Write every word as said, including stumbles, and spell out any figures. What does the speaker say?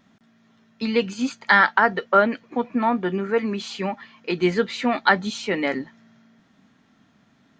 Il existe un add-on contenant de nouvelles missions et des options additionnelles.